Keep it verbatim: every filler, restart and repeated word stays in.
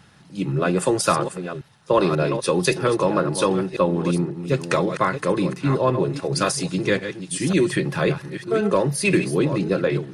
嚴厲嘅封殺。多年嚟組織香港民眾悼念一九八九年天安門屠殺事件嘅主要團體香港支聯會連日嚟